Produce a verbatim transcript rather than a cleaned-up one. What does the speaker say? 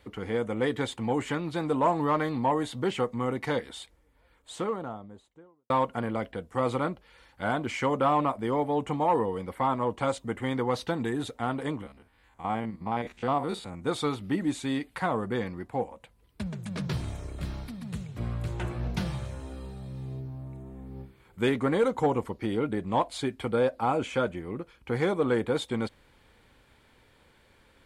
to hear the latest motions in the long-running Maurice Bishop murder case. Suriname is still without an elected president, and showdown at the Oval tomorrow in the final test between the West Indies and England. I'm Mike Jarvis, and this is B B C Caribbean Report. The Grenada Court of Appeal did not sit today as scheduled to hear the latest in a